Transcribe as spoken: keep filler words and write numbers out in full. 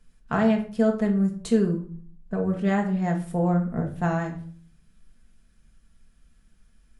I have killed them with two, but would rather have four or five.